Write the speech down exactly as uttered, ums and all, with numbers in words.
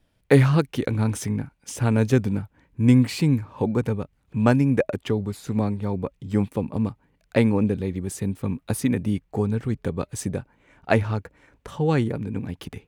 ꯑꯩꯍꯥꯛꯀꯤ ꯑꯉꯥꯡꯁꯤꯡꯅ ꯁꯥꯟꯅꯖꯗꯨꯅ ꯅꯤꯡꯁꯤꯡꯍꯧꯒꯗꯕ ꯃꯅꯤꯡꯗ ꯑꯆꯧꯕ ꯁꯨꯃꯥꯡ ꯌꯥꯎꯕ ꯌꯨꯝꯐꯝ ꯑꯃ ꯑꯩꯉꯣꯟꯗ ꯂꯩꯔꯤꯕ ꯁꯦꯟꯐꯝ ꯑꯁꯤꯅꯗꯤ ꯀꯣꯟꯅꯔꯣꯏꯗꯕ ꯑꯁꯤꯗ ꯑꯩꯍꯥꯛ ꯊꯋꯥꯏ ꯌꯥꯝꯅ ꯅꯨꯡꯉꯥꯏꯈꯤꯗꯦ ꯫